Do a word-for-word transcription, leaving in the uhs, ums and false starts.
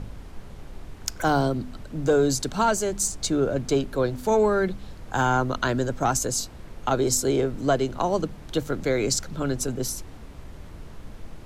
um, those deposits to a date going forward. Um, I'm in the process, obviously, of letting all the different various components of this